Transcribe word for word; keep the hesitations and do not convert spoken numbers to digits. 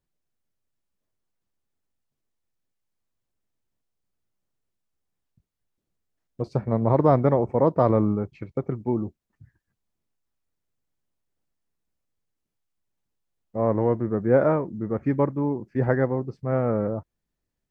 بس احنا النهارده عندنا اوفرات على التيشيرتات البولو. اه، اللي هو بيبقى بياقة، وبيبقى فيه برضو في حاجة برضو اسمها